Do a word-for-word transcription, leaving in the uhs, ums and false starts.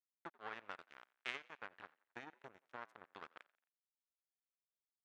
പോയെന്നറിഞ്ഞ് ഏകകണ്ഠം ദീർഘനിശ്വാസമിട്ടുവെന്ന്.